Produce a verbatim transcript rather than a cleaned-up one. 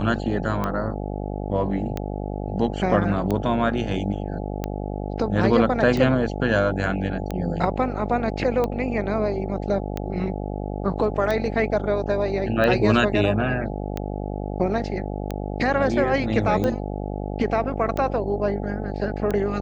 होना चाहिए था हमारा हॉबी बुक्स हाँ पढ़ना, हाँ वो तो हमारी है ही नहीं यार। तो मेरे भाई को अपन लगता है कि अच्छे हमें इस पे ज्यादा ध्यान देना चाहिए भाई। अपन अपन अच्छे लोग नहीं है ना भाई, मतलब हम्म, कोई पढ़ाई लिखाई कर रहे होते हैं भाई, लेकिन भाई आई एस होना वगैरह चाहिए ना बनेंगे। यार। होना चाहिए। खैर वैसे आईएएस भाई नहीं किताबें भाई। किताबें पढ़ता तो हूँ भाई मैं, वैसे थोड़ी बहुत